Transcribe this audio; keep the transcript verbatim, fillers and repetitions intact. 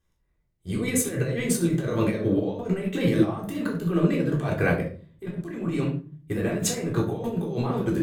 யுஎஸ்ல driving சொல்லி தரவங்க over நைட்ல எல்லாத்தையும் கத்துக்கணும்னு எதிர்பார்க்கறாங்க. எப்படி முடியும்? இத நினைச்சா எனக்கு கோவம் கோவமா வருது.